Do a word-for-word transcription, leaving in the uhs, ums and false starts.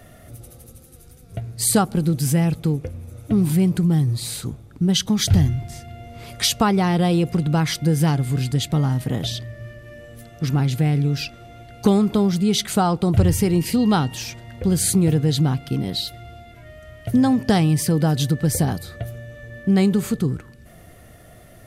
Sopra do deserto um vento manso, mas constante, que espalha a areia por debaixo das árvores das palavras. Os mais velhos contam os dias que faltam para serem filmados pela Senhora das Máquinas. Não têm saudades do passado, nem do futuro.